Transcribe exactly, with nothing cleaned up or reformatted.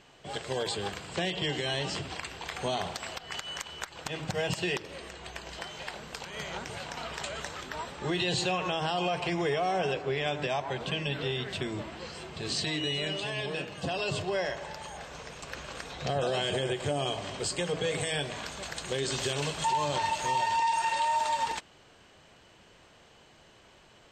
The chorus here. Thank you, guys. Wow. Impressive. We just don't know how lucky we are that we have the opportunity to to see the engine. Tell us where. All right, here they come. Let's give a big hand, ladies and gentlemen. One, one.